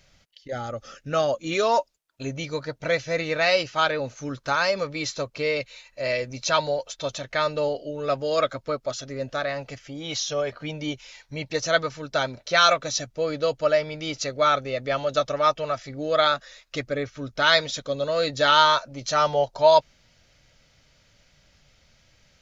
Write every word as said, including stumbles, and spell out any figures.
Chiaro. No, io le dico che preferirei fare un full time, visto che eh, diciamo sto cercando un lavoro che poi possa diventare anche fisso e quindi mi piacerebbe full time. Chiaro che se poi dopo lei mi dice, guardi, abbiamo già trovato una figura che per il full time secondo noi già diciamo copre